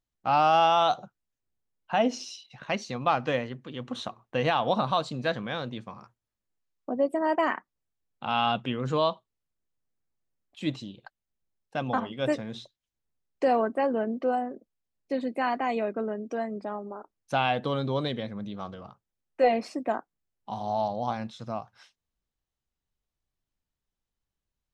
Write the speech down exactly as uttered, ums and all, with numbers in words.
啊，还行还行吧，对，也不也不少。等一下，我很好奇你在什么样的地方啊？我在加拿大啊，比如说具体在某啊，一个在，城市，对，我在伦敦，就是加拿大有一个伦敦，你知道吗？在多伦多那边什么地方，对吧？对，是的，哦，我好像知道。